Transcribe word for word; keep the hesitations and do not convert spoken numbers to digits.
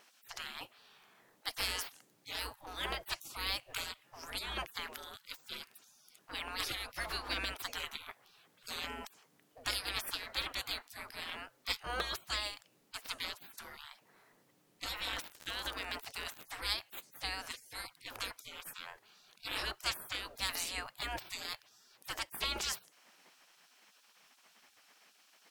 today, because I wanted to create that roundtable effect when we had a group of women together, and they're going to see a bit about their program, but mostly it's about story. I've asked all the women to go straight to the heart of their person, and I hope this show gives you insight so that changes